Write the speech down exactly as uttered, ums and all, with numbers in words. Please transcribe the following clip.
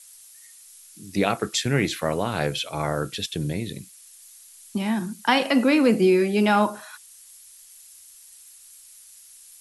the opportunities for our lives are just amazing. Yeah, I agree with you. You know,